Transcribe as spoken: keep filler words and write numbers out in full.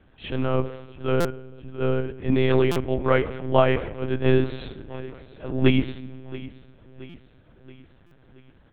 of the, the inalienable right of life, but it is at least